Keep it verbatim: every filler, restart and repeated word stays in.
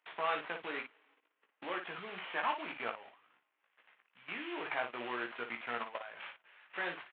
respond simply, Lord, to whom shall we go? You have the words of eternal life. Friends,